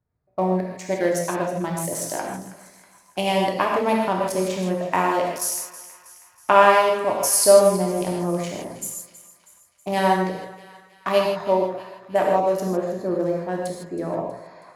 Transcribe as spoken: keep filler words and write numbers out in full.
own triggers out of my system. And after my conversation with Alex, I felt so many emotions. And I hope that while those emotions are really hard to feel,